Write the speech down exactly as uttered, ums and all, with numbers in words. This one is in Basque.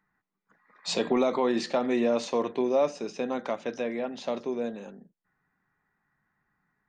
Sekulako iskanbila sortu da zezena kafetegian sartu denean.